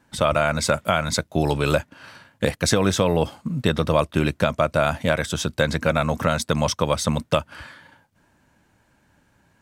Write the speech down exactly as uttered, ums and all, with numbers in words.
saada äänensä, äänensä kuuluville. Ehkä se olisi ollut tietyllä tavalla tyylikkäämpää tämä järjestys, että ensin käydään Ukraina sitten Moskovassa, mutta